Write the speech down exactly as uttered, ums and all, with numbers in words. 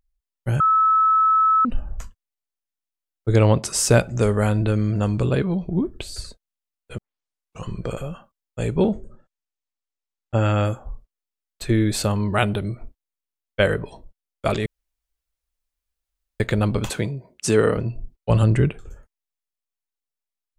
We're going to want to set the random number label. Whoops. Number label uh, to some random variable value. Pick a number between zero and one hundred.